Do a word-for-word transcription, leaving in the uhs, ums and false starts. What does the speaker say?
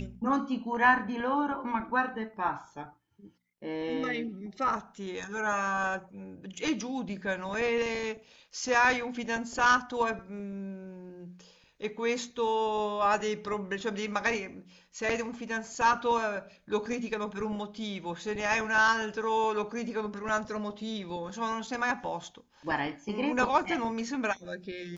Non ti curar di loro, ma guarda e passa. Ma Eh, infatti, allora, mh, e giudicano, e se hai un fidanzato e, mh, e questo ha dei problemi, cioè dei- magari se hai un fidanzato eh, lo criticano per un motivo, se ne hai un altro lo criticano per un altro motivo, insomma non sei mai a posto. guarda, il Una segreto volta è... non mi sembrava che